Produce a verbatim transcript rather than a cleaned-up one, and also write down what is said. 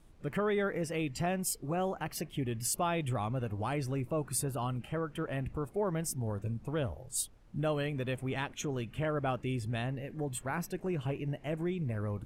The Courier is a tense, well-executed spy drama that wisely focuses on character and performance more than thrills, knowing that if we actually care about these men, it will drastically heighten every narrowed